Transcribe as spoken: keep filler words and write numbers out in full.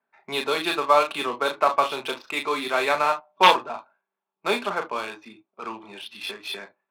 Nie dojdzie do walki Roberta Parzęczewskiego i Ryana Forda. No i trochę poezji również dzisiaj się